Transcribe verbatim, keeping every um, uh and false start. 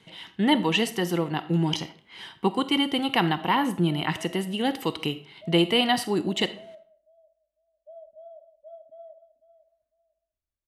Nebo že jste zrovna u moře. Pokud jedete někam na prázdniny a chcete sdílet fotky, dejte je na svůj účet